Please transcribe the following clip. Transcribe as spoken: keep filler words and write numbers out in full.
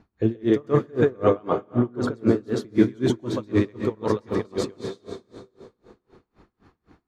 El director del programa, Lucas Méndez, pidió disculpas al director por las afirmaciones.